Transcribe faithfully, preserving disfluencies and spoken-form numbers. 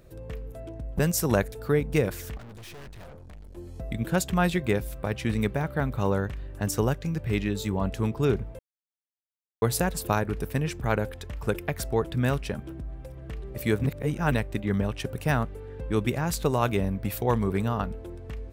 Then select Create GIF. You can customize your GIF by choosing a background color and selecting the pages you want to include. If you are satisfied with the finished product, click Export to MailChimp. If you have connected your MailChimp account, you will be asked to log in before moving on.